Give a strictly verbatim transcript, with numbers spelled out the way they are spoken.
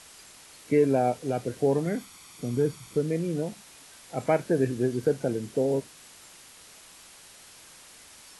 que la, la performer, cuando es femenino, aparte de, de, de ser talentoso,